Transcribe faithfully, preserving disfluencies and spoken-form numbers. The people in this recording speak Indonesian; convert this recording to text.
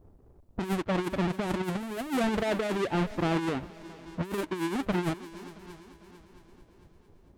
planetarium terbesar di dunia yang berada di Australia. Burung ini ternyata